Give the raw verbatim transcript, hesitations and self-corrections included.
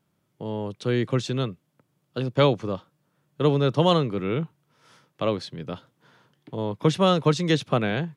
어, 저희 걸씨는 아직도 배가 고프다. 여러분들의 더 많은 글을 바라고 있습니다. 어, 걸씨판 걸신 게시판에